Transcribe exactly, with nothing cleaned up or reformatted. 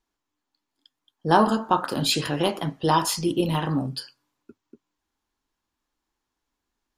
Laura pakte een sigaret en plaatste die in haar mond.